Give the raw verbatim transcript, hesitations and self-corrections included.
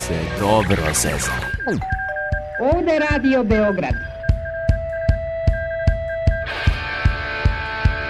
se dobro zeza. Ovde Radio Beograd.